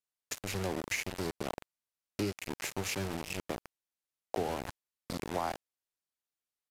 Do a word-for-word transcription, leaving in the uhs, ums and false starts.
出生了五十六秒，也只出生于日本国以外。